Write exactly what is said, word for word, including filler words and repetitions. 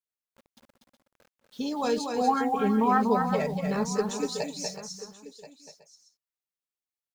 He was born in Marblehead, Massachusetts.